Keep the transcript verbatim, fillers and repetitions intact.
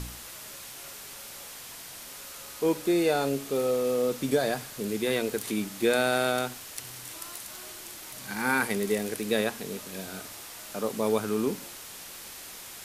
Oke, yang ketiga ya, ini dia yang ketiga. Nah, ini dia yang ketiga ya, ini saya taruh bawah dulu.